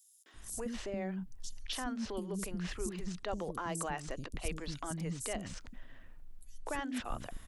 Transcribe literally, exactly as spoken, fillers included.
With there, Chancellor looking through his double eyeglass at the papers on his desk. Grandfather.